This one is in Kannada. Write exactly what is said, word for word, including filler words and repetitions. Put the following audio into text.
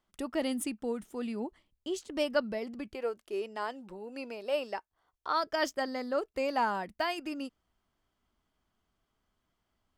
ಕ್ರಿಪ್ಟೋಕರೆನ್ಸಿ ಪೋರ್ಟ್‌ಫೋಲಿಯೋ ಇಷ್ಟ್ ಬೇಗ ಬೆಳ್ದ್‌ಬಿಟಿರೋದ್ಕೆ ನಾನ್ ಭೂಮಿ ಮೇಲೇ ಇಲ್ಲ, ಆಕಾಶ್ದಲ್ಲೆಲ್ಲೋ ತೇಲಾಡ್ತಾ ಇದೀನಿ.